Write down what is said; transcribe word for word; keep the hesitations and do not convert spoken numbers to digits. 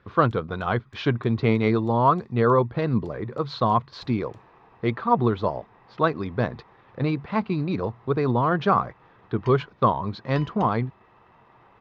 The front of the knife should contain a long, narrow pen blade of soft steel, a cobbler's awl, slightly bent, and a packing needle with a large eye to push thongs and twine